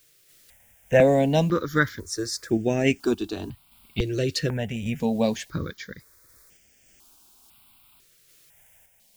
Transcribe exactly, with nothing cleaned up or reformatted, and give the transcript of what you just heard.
There are a number of references to Y Gododdin in later medieval Welsh poetry.